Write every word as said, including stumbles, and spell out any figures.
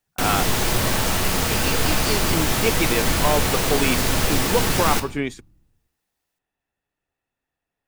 Uh, it, it is indicative of the police to look for opportunities to